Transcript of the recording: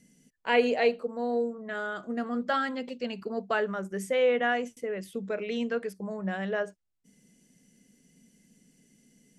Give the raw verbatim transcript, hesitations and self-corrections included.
Hay, hay como una, una montaña que tiene como palmas de cera y se ve súper lindo, que es como una de las